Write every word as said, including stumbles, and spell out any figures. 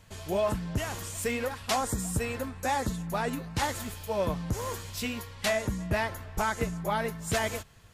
War, see them horses, see them badges, why you ask me for? Chief hat, back pocket, why they sagging?